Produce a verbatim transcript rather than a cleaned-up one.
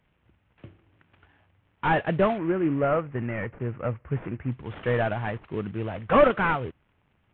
I, I don't really love the narrative of pushing people straight out of high school to be like, go to college.